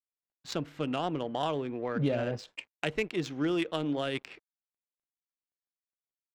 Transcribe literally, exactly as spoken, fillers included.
some phenomenal modeling work. Yeah, that that's I think is really unlike